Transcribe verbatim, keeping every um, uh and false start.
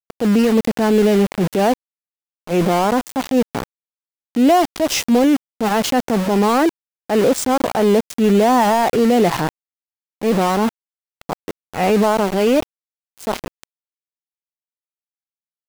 طبية متكاملة للحجاج عبارة صحيحة. لا تشمل معاشات الضمان الأسر التي لا عائلة لها عبارة عبارة غير صحيحة.